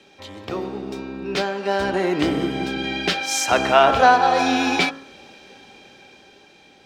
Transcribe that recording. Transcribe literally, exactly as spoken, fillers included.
時の流れに逆らい